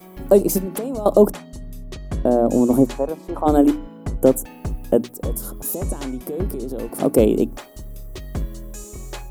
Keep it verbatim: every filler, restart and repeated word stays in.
Ik zit meteen wel ook, uh, om nog even verder te psychoanalyse, dat het, het vette aan die keuken is ook, oké, okay, ik...